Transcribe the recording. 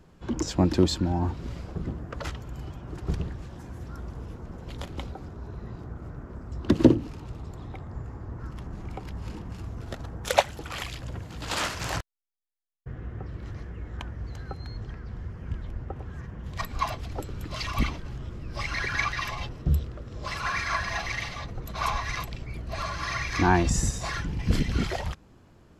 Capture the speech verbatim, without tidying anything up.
This one too small. Nice.